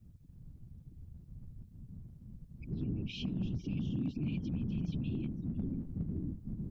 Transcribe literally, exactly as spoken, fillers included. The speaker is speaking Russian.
Вообще уже свяжусь с этими детьми.